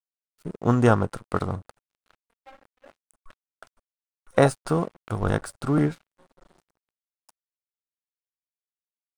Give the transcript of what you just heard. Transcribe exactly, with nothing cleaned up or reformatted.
un diámetro, perdón. Esto lo voy a extruir.